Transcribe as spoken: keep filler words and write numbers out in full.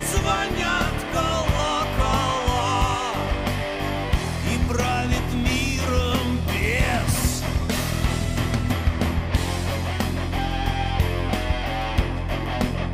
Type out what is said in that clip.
Звонят колокола, и правит миром бес.